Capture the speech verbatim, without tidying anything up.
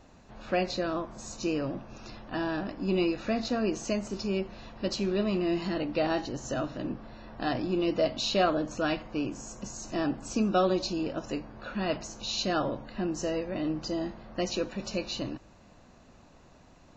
fragile steel. Uh, you know, you're fragile, you're sensitive, but you really know how to guard yourself. And uh, you know, that shell, it's like the um, symbology of the crab's shell comes over, and uh, that's your protection.